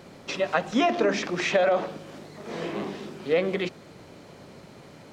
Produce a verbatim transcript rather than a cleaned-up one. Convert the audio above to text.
Ať je trošku šaro, jen když